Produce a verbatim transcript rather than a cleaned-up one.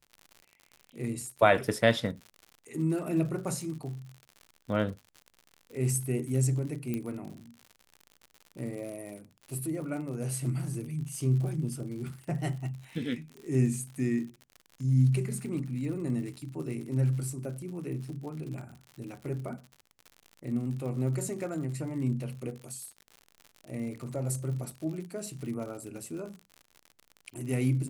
¿Cuál? Este, C C H. no, en la prepa cinco. Órale. Este, y hace cuenta que, bueno, eh, te estoy hablando de hace más de veinticinco años, amigo. Este, ¿y qué crees que me incluyeron en el equipo de, en el representativo de fútbol de la, de la prepa? En un torneo que hacen cada año que se llaman Interprepas, eh, con todas las prepas públicas y privadas de la ciudad. Y de ahí, pues,